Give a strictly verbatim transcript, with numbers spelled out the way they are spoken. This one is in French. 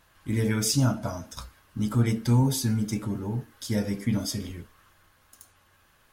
Il y avait aussi un peintre, Nicoletto Semitecolo, qui a vécu dans ces lieux.